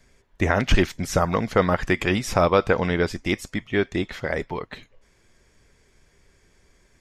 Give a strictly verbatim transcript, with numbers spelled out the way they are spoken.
Die Handschriftensammlung vermachte Grieshaber der Universitätsbibliothek Freiburg.